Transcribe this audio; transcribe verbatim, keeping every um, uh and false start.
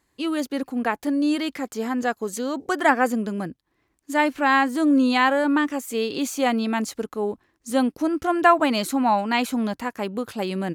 U S बिरखं गाथोननि रैखाथि हान्जाखौ जोबोद रागा जोंदोंमोन, जायफ्रा जोंनि आरो माखासे एसियानि मानसिफोरखौ जों खुनफ्रोम दावबायनाय समाव नायसंनो थाखाय बोख्लायोमोन!